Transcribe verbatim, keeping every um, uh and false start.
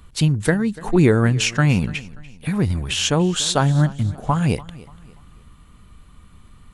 seemed very queer and strange. Everything was so silent and quiet.